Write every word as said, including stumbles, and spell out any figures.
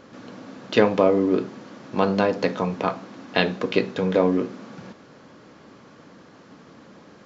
Tiong Bahru Road, Mandai Tekong Park and Bukit Tunggal Road.